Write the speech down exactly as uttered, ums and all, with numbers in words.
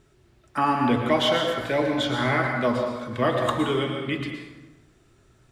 Aan de kassa vertelden ze haar dat gebruikte goederen niet